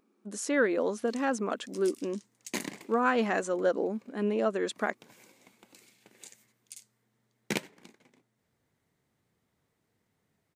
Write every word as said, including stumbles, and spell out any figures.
the cereals that has much gluten. Rye has a little, and the others practically.